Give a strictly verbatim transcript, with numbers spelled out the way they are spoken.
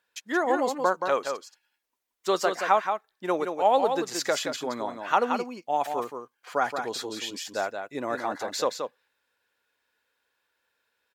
you're, you're almost, almost burnt, burnt toast. toast. So it's so like, it's how, how, you know, with, you know, with all, all of the discussions, discussions going on, on, how do we, how do we offer practical, practical solutions to that, that in our context? context? So, so